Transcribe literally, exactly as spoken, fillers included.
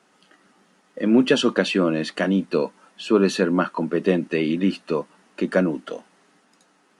En muchas ocasiones Canito suele ser más competente y listo que Canuto.